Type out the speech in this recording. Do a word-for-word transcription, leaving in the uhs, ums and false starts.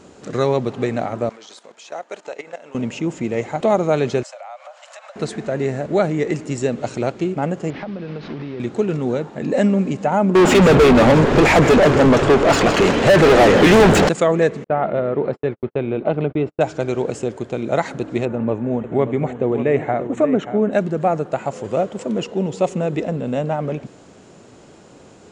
الروابط بين أعضاء مجلس نواب الشعب ارتأينا أنه نمشيو في لائحة تعرض على الجلسة العامة يتم التصويت عليها، وهي التزام أخلاقي معناتها يحمل المسؤولية لكل النواب لأنهم يتعاملوا فيما بينهم بالحد الأدنى المطلوب أخلاقيا. هذا الغاية. اليوم في التفاعلات بتاع رؤساء الكتل الأغلبية الساحقة لرؤساء الكتل رحبت بهذا المضمون وبمحتوى اللائحة، وفما شكون أبدأ بعض التحفظات، وفما شكون وصفنا بأننا نعمل